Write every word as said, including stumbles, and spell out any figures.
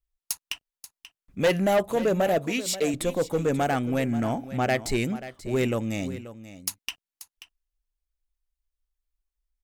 Medna okombe mar abich ei tok okombe mar ang'wen no marateng' welo ng'eny.